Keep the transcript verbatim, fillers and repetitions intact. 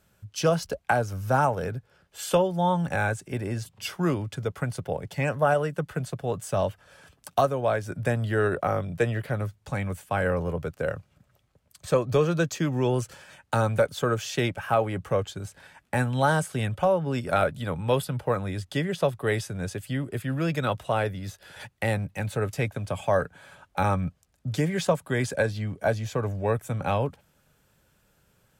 just as valid so long as it is true to the principle. It can't violate the principle itself. Otherwise, then you're um, then you're kind of playing with fire a little bit there. So those are the two rules um, that sort of shape how we approach this. And lastly, and probably uh, you know most importantly, is give yourself grace in this. If you if you're really going to apply these and and sort of take them to heart, um, give yourself grace as you as you sort of work them out.